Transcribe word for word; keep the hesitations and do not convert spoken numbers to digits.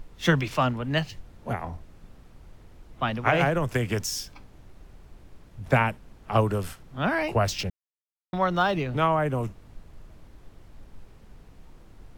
Sure be fun, wouldn't it? Well, find a way. I, I don't think it's that out of All right. question. More than I do. No, I don't.